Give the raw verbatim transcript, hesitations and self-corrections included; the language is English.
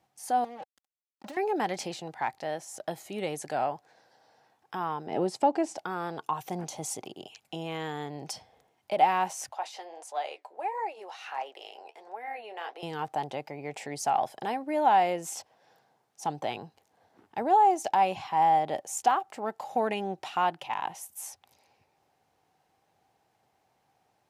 So during a meditation practice a few days ago, um, it was focused on authenticity, and it asks questions like, where are you hiding, and where are you not being authentic or your true self? And I realized something. I realized I had stopped recording podcasts.